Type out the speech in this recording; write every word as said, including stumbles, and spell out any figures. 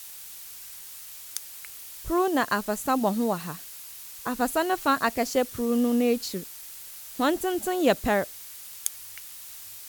Pru na afasa bɔ ho wɔ ha. Afasa no fa akɛhyɛ pru no n'ekyir. Wɔn tenten yɛ pɛr.